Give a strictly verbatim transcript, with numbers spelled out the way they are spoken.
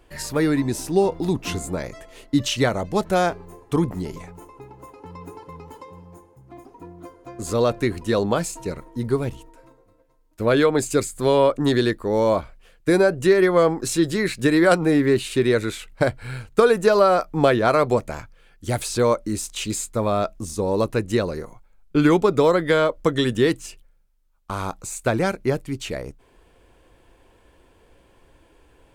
свое ремесло лучше знает и чья работа труднее. Золотых дел мастер и говорит: «Твое мастерство невелико. Ты над деревом сидишь, деревянные вещи режешь. Ха, то ли дело моя работа. Я все из чистого золота делаю. Любо-дорого поглядеть». А столяр и отвечает: